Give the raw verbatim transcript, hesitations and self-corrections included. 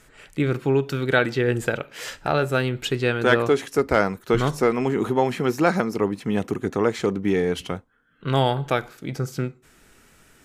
Liverpoolu to wygrali dziewięć zero, ale zanim przejdziemy to do... jak ktoś chce ten, ktoś no. chce, no mu, chyba musimy z Lechem zrobić miniaturkę, to Lech się odbije jeszcze. No tak, idąc tym